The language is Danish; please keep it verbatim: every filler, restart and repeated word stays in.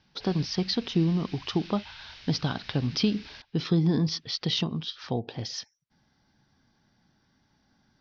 torsdag den seksogtyvende oktober med start klokken ti ved Frihedens Stations forplads.